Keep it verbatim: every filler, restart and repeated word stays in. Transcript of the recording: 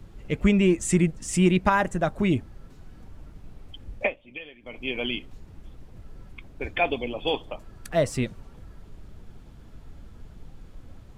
E quindi si, ri si riparte da qui? Eh, si deve ripartire da lì. Peccato per la sosta. Eh sì.